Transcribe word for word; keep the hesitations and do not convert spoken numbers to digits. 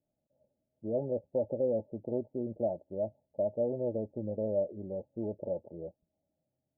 Si omnes poterea su cruce in glacia, cata uno retunerea illo suo proprie.